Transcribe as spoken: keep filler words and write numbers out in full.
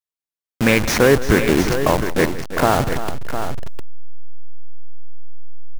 made celebrities of its cast.